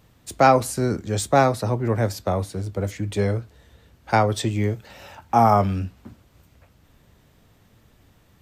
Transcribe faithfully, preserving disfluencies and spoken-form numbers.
spouses, your spouse, I hope you don't have spouses, but if you do, power to you. Um,